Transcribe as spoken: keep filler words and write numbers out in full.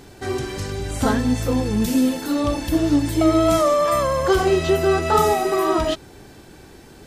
三送一个红军，盖这个刀马。